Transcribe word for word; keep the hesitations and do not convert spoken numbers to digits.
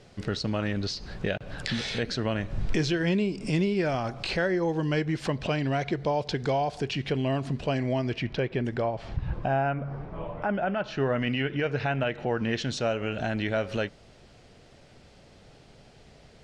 for some money and just yeah extra money. Is there any any uh, carryover maybe from playing racquetball to golf that you can learn from playing one that you take into golf? Um, I'm I'm not sure. I mean, you you have the hand-eye coordination side of it, and you have like